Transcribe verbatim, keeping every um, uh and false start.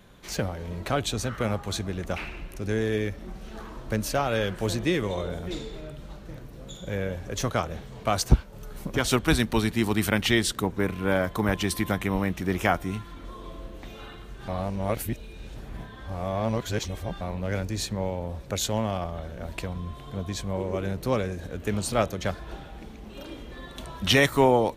Sì, ma in calcio è sempre una possibilità, tu devi pensare positivo e, e, e giocare, basta. Ti ha sorpreso in positivo Di Francesco per uh, come ha gestito anche i momenti delicati? No, Arfi. No, è una grandissima persona e anche un grandissimo allenatore, ha dimostrato già. Dzeko